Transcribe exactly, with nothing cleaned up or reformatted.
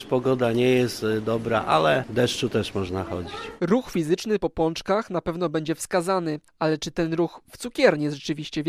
Pogoda nie jest dobra, ale w deszczu też można chodzić. Ruch fizyczny po pączkach na pewno będzie wskazany, ale czy ten ruch w cukierni jest rzeczywiście